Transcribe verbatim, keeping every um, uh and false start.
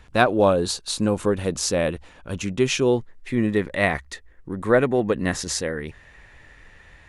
That was, Snowford had said, a judicial, punitive act, regrettable but necessary.